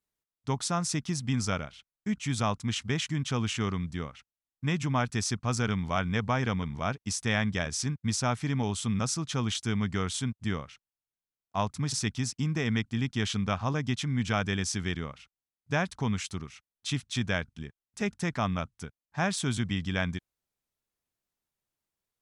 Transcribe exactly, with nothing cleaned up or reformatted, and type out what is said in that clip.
doksan sekiz bin zarar. üç yüz altmış beş gün çalışıyorum diyor. Ne cumartesi pazarım var ne bayramım var, isteyen gelsin, misafirim olsun nasıl çalıştığımı görsün, diyor. altmış sekiz inde emeklilik yaşında hala geçim mücadelesi veriyor. Dert konuşturur. Çiftçi dertli. Tek tek anlattı. Her sözü bilgilendir.